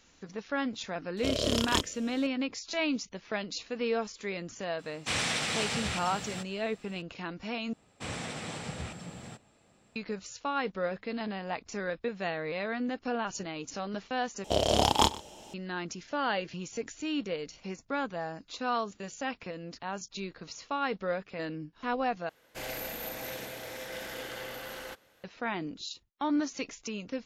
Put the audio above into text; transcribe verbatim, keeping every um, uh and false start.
of the French Revolution, Maximilian exchanged the French for the Austrian service, taking part in the opening campaign. Duke of Zweibrücken and Elector of Bavaria and the Palatinate. On the first of eighteen ninety-five he succeeded his brother, Charles the Second, as Duke of Zweibrücken. However, the French, on the sixteenth of